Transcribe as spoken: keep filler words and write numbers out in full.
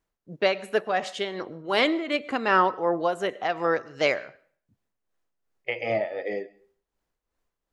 begs the question, when did it come out, or was it ever there? It, it,